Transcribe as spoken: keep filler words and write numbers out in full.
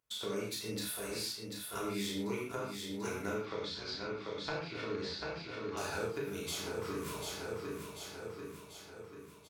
Straight interface, interface. I'm using Reaper, using Reaper. And no process, no process. Thank you for this. Thank you for this. I hope it meets your approval. Approval. Approval.